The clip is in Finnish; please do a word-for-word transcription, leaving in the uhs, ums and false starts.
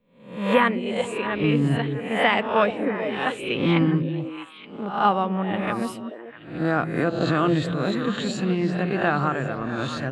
jännite siinä biisissä. Sä et voi hymyillä siihen. Avaa mun näkemys. Ja jotta se onnistuu esityksessä, niin sitä pitää harjoitella myös sieltä